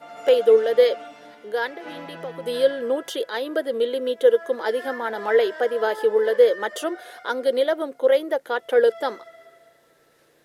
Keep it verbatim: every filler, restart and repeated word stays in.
பெய்துள்ளது. காண்டவேண்டி பகுதியில் நூற்றி ஐம்பது மில்லி மீட்டருக்கும் அதிகமான மழை பதிவாகியுள்ளது மற்றும் அங்கு நிலவும் குறைந்த காற்றழுத்தம்